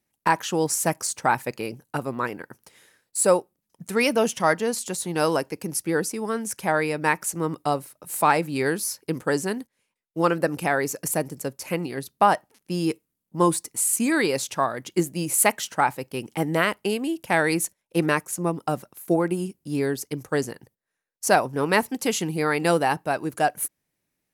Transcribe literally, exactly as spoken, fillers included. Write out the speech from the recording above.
actual sex trafficking of a minor. So three of those charges, just so you know, like the conspiracy ones, carry a maximum of five years in prison. One of them carries a sentence of ten years. But the most serious charge is the sex trafficking. And that, Amy, carries a maximum of forty years in prison. So no mathematician here, I know that, but we've got